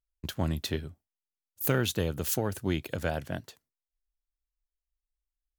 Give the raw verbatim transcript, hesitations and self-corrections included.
twenty-two, Thursday of the fourth week of Advent.